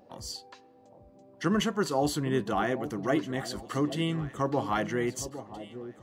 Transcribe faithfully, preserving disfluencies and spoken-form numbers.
German Shepherds also need a diet with the right mix of protein, carbohydrates,